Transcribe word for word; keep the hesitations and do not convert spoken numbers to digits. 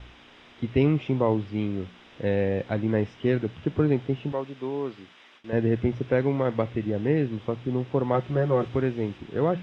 que tem um chimbalzinho é, ali na esquerda, porque, por exemplo, tem chimbal de doze, né? De repente você pega uma bateria mesmo, só que num formato menor, por exemplo. Eu acho